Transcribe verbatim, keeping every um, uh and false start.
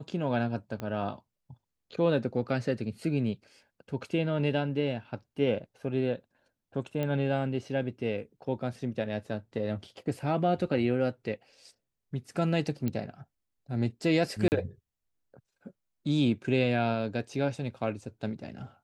機能がなかったから、兄弟と交換したい時にすぐに特定の値段で貼って、それで特定の値段で調べて交換するみたいなやつあって、でも結局サーバーとかでいろいろあって、見つかんない時みたいな。あめっちゃ安くうん。いいプレイヤーが違う人に買われちゃったみたいな。